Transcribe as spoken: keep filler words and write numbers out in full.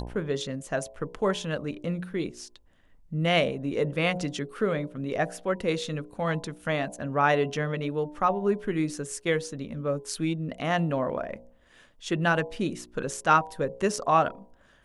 provisions has proportionately increased. Nay, the advantage accruing from the exportation of corn to France and rye to Germany will probably produce a scarcity in both Sweden and Norway. Should not a peace put a stop to it this autumn,